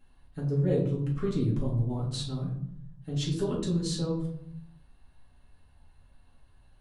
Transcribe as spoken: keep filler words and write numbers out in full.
and the red looked pretty upon the white snow, and she thought to herself,